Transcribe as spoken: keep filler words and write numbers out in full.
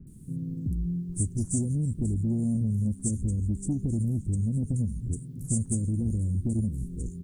Successivamente le due hanno iniziato a discutere molto e monotamente, senza arrivare a un chiarimento.